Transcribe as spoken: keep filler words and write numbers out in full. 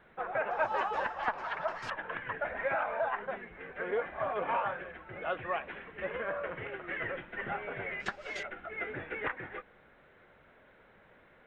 That's right.